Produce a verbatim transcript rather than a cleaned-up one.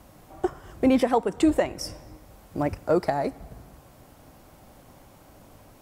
We need your help with two things. I'm like, okay.